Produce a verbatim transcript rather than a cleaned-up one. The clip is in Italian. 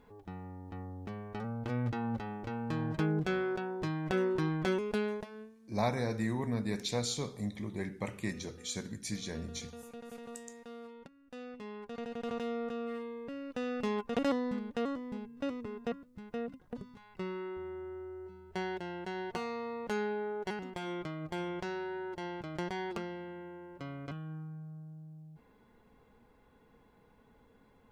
L'area diurna di accesso include il parcheggio e i servizi igienici.